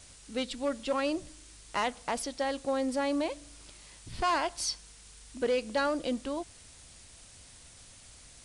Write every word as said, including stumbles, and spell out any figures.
which would join at acetyl coenzyme A. Fats break down into